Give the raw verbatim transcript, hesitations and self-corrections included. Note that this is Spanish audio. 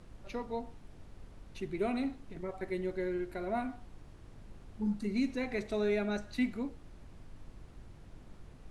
choco, chipirones, que es más pequeño que el calamar, puntillita, que es todavía más chico,